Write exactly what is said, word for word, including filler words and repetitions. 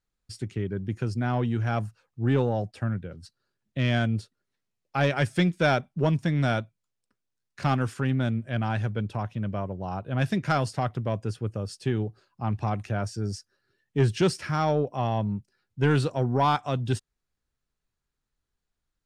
sophisticated because now you have real alternatives. And I, I think that one thing that Connor Freeman and I have been talking about a lot, and I think Kyle's talked about this with us too on podcasts, is, is just how um, there's a, a dis-